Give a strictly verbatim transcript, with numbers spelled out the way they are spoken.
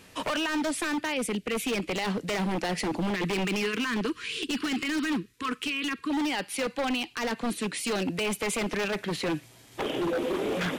Orlando Santa es el presidente de la, de la Junta de Acción Comunal. Bienvenido, Orlando, y cuéntenos, bueno, ¿por qué la comunidad se opone a la construcción de este centro de reclusión?